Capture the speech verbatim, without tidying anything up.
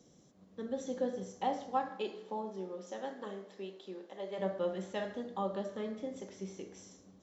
Number sequence is S one eight four zero seven nine three Q and the date of birth is seventeen August nineteen sixty six.